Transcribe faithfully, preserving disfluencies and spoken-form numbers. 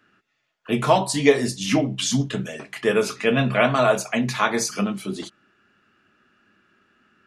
Rekordsieger ist Joop Zoetemelk, der das Rennen dreimal als Eintagesrennen für sich